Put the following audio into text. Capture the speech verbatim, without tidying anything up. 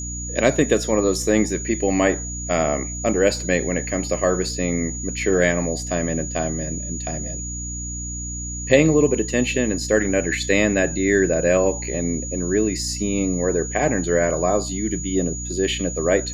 And I think that's one of those things that people might um, underestimate when it comes to harvesting mature animals time in and time in and time in. Paying a little bit of attention and starting to understand that deer, that elk, and, and really seeing where their patterns are at allows you to be in a position at the right